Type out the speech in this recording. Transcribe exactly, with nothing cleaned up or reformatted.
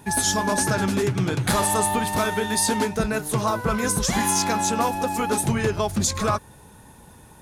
Gehst du schon aus deinem Leben mit? Krass, dass du dich freiwillig im Internet so hart blamierst. Du spielst dich ganz schön auf dafür, dass du hierauf nicht klar